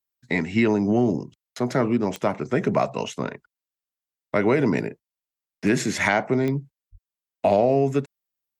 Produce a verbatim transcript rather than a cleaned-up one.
and healing wounds. Sometimes we don't stop to think about those things. Like, wait a minute, this is happening all the time.